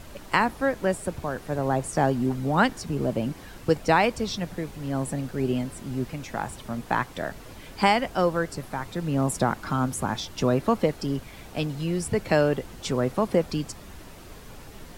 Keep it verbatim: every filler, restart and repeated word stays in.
Effortless support for the lifestyle you want to be living with dietitian-approved meals and ingredients you can trust from Factor. Head over to factormeals.com slash joyful50 and use the code joyful fifty.